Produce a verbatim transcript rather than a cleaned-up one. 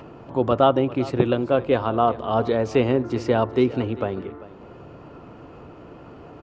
आपको बता दें कि श्रीलंका के हालात आज ऐसे हैं जिसे आप देख नहीं पाएंगे।